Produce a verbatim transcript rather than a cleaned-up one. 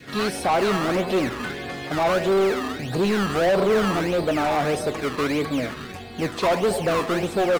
की सारी मॉनिटरिंग, हमारा जो ग्रीन वॉर रूम हमने बनाया है सेक्रेटेरिएट में, ये चौबीस बाई ट्वेंटी फोर बाई